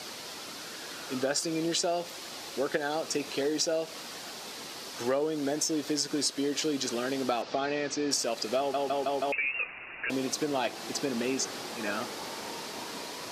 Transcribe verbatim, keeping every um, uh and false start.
investing in yourself, working out, taking care of yourself, growing mentally, physically, spiritually, just learning about finances, self-development. I mean, it's been like, it's been amazing, you know?